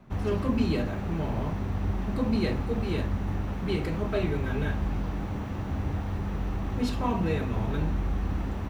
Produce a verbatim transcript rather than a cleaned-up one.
เราก็เบียดอ่ะคุณหมอมันก็เบียดก็เบียดเบียดกันเข้าไปอยู่อย่างนั้นอ่ะไม่ชอบเลยอ่ะหมอมัน